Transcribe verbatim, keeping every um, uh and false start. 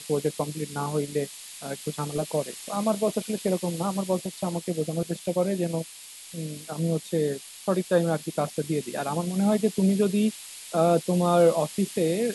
Project complete না হইলে একটু ঝামেলা করে। তো আমার বস আসলে সেরকম না, আমার বস হচ্ছে আমাকে বোঝানোর চেষ্টা করে যেন আমি হচ্ছে সঠিক টাইমে আর কি কাজটা দিয়ে দিই। আর আমার মনে হয় যে তুমি যদি তোমার অফিসে